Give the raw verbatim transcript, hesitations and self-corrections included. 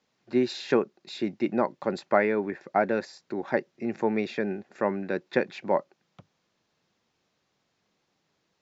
this showed she did not conspire with others to hide information from the church board